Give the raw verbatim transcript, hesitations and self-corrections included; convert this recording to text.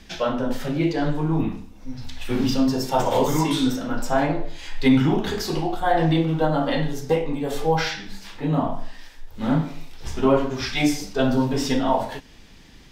Spannend, dann verliert der an Volumen. Ich würde mich sonst jetzt fast oh, ausziehen und das einmal zeigen. Den Glut kriegst du Druck rein, indem du dann am Ende das Becken wieder vorschiebst. Genau. Ne? Das bedeutet, du stehst dann so ein bisschen auf.